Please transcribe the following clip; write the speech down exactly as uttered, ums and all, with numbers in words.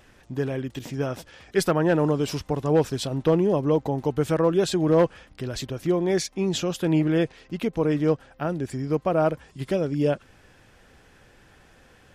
de la electricidad. Esta mañana uno de sus portavoces, Antonio, habló con COPE Ferrol y aseguró que la situación es insostenible y que por ello han decidido parar y que cada día